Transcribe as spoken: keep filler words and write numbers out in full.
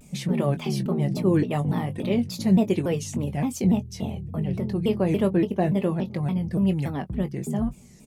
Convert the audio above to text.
춤으로 다시 보면 좋을 영화들을 추천해드리고 있습니다. 시네챗 오늘도 독일 권리로 기반으로 활동하는 독립영화 프로듀서